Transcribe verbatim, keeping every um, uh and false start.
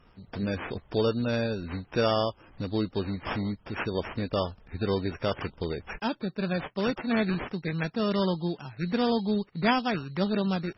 dnes odpoledne, zítra nebo i pozítří, což je vlastně ta hydrologická předpověď. A teprve společné výstupy meteorologů a hydrologů dávají dohromady